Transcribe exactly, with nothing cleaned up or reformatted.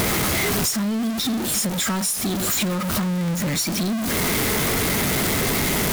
Silently is a trustee of York University.